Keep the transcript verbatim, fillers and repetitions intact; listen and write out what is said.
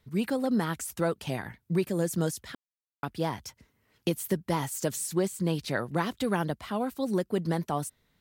Ricola Max Throat Care, Ricola's most powerful drop yet. It's the best of Swiss nature wrapped around a powerful liquid menthol